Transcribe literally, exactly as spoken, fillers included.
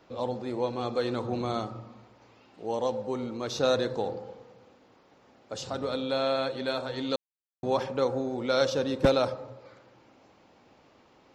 الأرض وما بينهما ورب المشارق أشهد أن لا إله إلا الله وحده لا شريك له